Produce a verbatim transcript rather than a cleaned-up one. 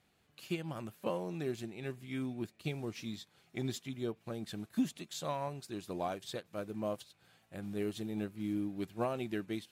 Kim on the phone. There's an interview with Kim where she's in the studio playing some acoustic songs. There's the live set by the Muffs. And there's an interview with Ronnie, their bass